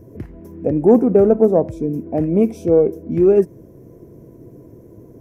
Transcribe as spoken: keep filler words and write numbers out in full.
Then go to developers option and make sure U S